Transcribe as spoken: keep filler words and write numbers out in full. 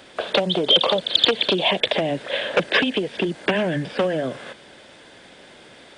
extended across fifty hectares of previously barren soil.